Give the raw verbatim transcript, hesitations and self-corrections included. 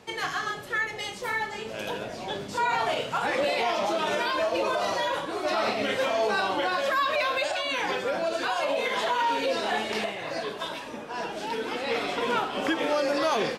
In the um, tournament, Charlie. Charlie. Oh, hey, yeah. Charlie, you want to know? Charlie, over here. Over here, Charlie. People want to know.